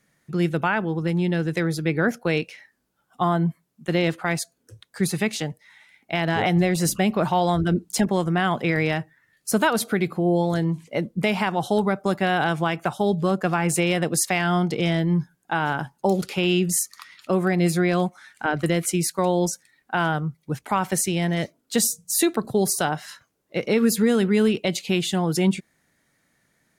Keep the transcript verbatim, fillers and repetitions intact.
believe the Bible, well, then you know that there was a big earthquake on the day of Christ's crucifixion. And uh, yeah. and there's this banquet hall on the Temple of the Mount area. So that was pretty cool. And, and they have a whole replica of like the whole book of Isaiah that was found in uh, old caves over in Israel, uh, the Dead Sea Scrolls, um, with prophecy in it. Just super cool stuff. It, it was really, really educational. It was interesting.